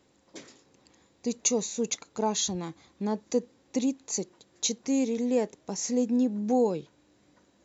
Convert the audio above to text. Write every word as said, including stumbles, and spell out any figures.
ты че сучка крашеная на т тридцать четыре лет последний бой